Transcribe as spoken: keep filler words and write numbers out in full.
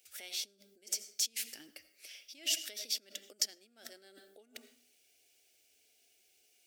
Brechen mit Tiefgang. Hier spreche ich mit Unternehmerinnen und